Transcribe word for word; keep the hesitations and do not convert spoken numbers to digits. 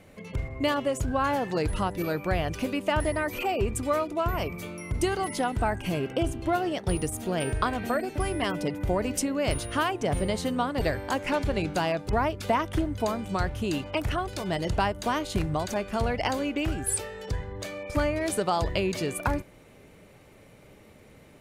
Now this wildly popular brand can be found in arcades worldwide. Doodle Jump Arcade is brilliantly displayed on a vertically mounted forty-two inch high-definition monitor, accompanied by a bright vacuum-formed marquee and complemented by flashing multicolored L E Ds. Players of all ages are